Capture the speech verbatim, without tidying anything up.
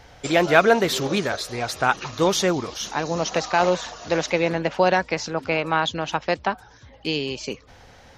Ya hablan de subidas de hasta dos euros. Algunos pescados de los que vienen de fuera, que es lo que más nos afecta, y sí.